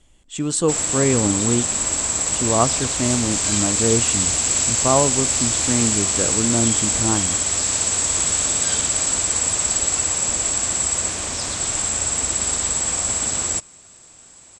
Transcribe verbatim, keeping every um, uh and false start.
She was so frail and weak. She lost her family in migration and followed with some strangers that were none too kind.